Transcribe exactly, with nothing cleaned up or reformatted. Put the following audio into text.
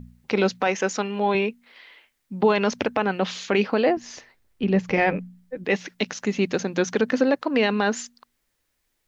que los paisas son muy buenos preparando frijoles y les quedan des- exquisitos. Entonces creo que esa es la comida más